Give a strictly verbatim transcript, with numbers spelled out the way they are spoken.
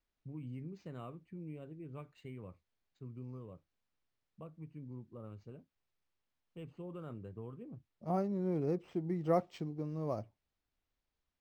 Bu yirmi sene abi tüm dünyada bir rock şeyi var. Çılgınlığı var. Bak bütün gruplara mesela. Hepsi o dönemde. Doğru değil mi? Aynen öyle. Hepsi bir rock çılgınlığı var.